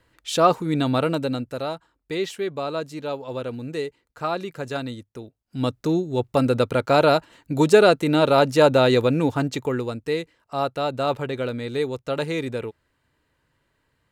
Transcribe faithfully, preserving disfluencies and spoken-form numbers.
ಶಾಹುವಿನ ಮರಣದ ನಂತರ, ಪೇಶ್ವೆ ಬಾಲಾಜಿರಾವ್ ಅವರ ಮುಂದೆ ಖಾಲಿ ಖಜಾನೆಯಿತ್ತು ಮತ್ತು ಒಪ್ಪಂದದ ಪ್ರಕಾರ, ಗುಜರಾತಿನ ರಾಜ್ಯಾದಾಯವನ್ನು ಹಂಚಿಕೊಳ್ಳುವಂತೆ ಆತ ದಾಭಡೆಗಳ ಮೇಲೆ ಒತ್ತಡ ಹೇರಿದರು.